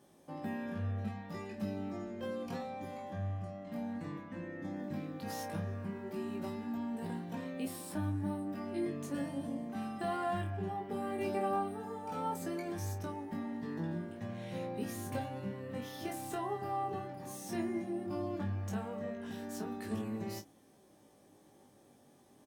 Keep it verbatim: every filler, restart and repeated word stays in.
Du ska vi vandra i samma ute där blommar i graset står. Vi ska ikke sova sur natta som krus.